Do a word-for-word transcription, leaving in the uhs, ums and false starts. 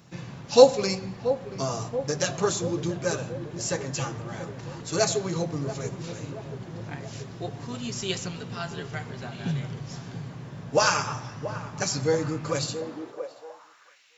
hopefully, uh, that that person will do better the second time around. So that's what we're hoping with Flavor Flav. All right. Well, who do you see as some of the positive rappers out nowadays? Wow. Wow. That's a very good question.